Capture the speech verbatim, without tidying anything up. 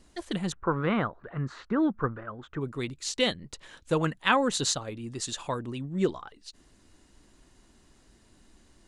method has prevailed and still prevails to a great extent, though in our society this is hardly realized.